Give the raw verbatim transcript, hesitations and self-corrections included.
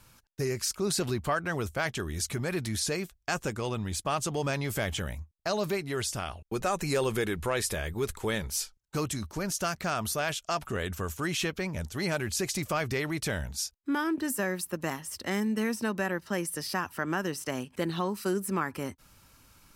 They exclusively partner with factories committed to safe, ethical, and responsible manufacturing. Elevate your style without the elevated price tag with Quince. Go to quince.com slash upgrade for free shipping and three sixty-five day returns. Mom deserves the best, and there's no better place to shop for Mother's Day than Whole Foods Market.